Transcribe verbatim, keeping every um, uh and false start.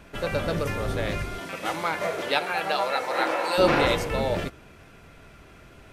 Kita tetap berproses. Pertama, jangan ada orang-orang nge-B S O.